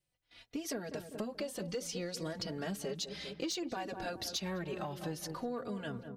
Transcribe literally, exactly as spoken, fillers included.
These are the focus of this year's Lenten message, issued by the Pope's Charity Office, Cor Unum.